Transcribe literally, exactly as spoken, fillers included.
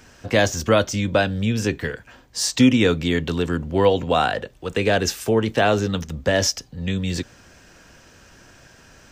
The podcast is brought to you by Musiker, studio gear delivered worldwide. What they got is forty thousand of the best new music.